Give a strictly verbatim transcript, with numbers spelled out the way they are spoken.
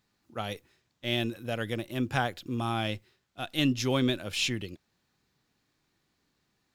right? And that are going to impact my uh, enjoyment of shooting.